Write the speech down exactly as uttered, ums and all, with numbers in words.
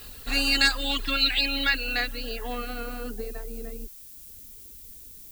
الذين أوتوا العلم الذي أنزل إليك